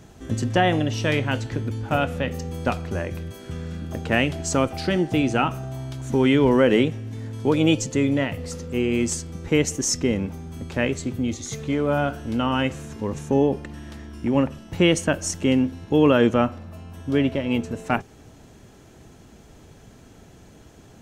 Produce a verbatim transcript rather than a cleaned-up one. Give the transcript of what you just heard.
And today I'm going to show you how to cook the perfect duck leg. Okay, so I've trimmed these up for you already. What you need to do next is pierce the skin. Okay, so you can use a skewer, a knife or a fork. You want to pierce that skin all over, really getting into the fat.